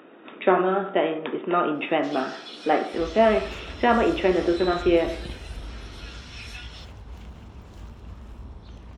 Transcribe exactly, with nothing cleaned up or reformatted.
drama that is now in trend 嘛 like 我现在现在他们 in trend 的都是那些